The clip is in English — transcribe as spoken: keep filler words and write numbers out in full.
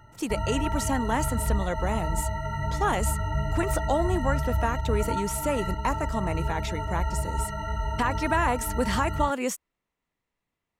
fifty to eighty percent less than similar brands. Plus, Quince only works with factories that use safe and ethical manufacturing practices. Pack your bags with high-quality